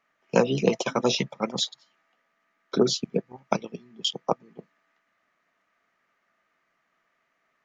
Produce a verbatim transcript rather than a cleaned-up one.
La ville a été ravagée par un incendie, plausiblement à l'origine de son abandon.